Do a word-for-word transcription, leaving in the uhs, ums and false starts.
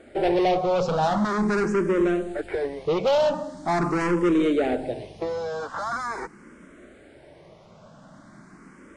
अगला को सलाम मेरी तरफ से देना। अच्छा जी, ठीक है। और दुआओं के लिए याद करें।